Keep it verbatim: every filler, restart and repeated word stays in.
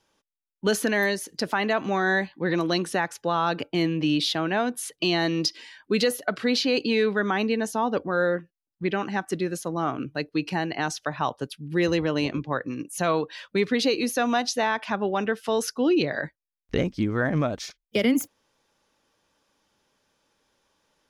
Listeners, to find out more, we're going to link Zach's blog in the show notes. And we just appreciate you reminding us all that we're, we don't have to do this alone. Like, we can ask for help. That's really, really important. So we appreciate you so much, Zach. Have a wonderful school year. Thank you very much. Get inspired.